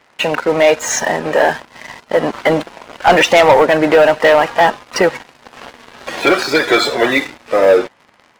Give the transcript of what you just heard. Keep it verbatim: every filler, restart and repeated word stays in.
crewmates and, uh, and and understand what we're going to be doing up there like that too. So this is it, because when you uh,